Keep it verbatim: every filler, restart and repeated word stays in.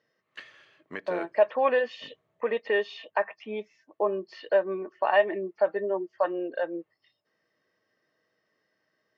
Mit, äh, katholisch, politisch aktiv und ähm, vor allem in Verbindung von ähm,